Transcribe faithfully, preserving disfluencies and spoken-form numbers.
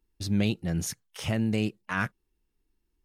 maintenance, can they act